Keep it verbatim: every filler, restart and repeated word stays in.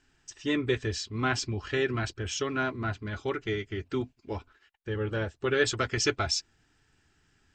cien veces más mujer, más persona, más mejor que, que tú. Buah, de verdad. Por eso, para que sepas.